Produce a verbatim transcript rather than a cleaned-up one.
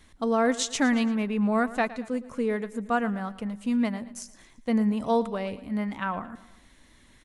A large churning may be more effectively cleared of the buttermilk in a few minutes than in the old way in an hour.